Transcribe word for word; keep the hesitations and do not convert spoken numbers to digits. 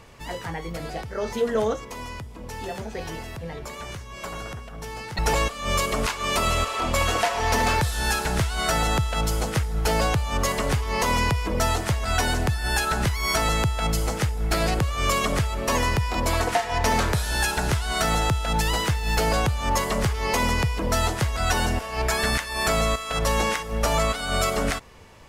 al canal de mi amiga Rocío Vlogs y vamos a seguir en la lista.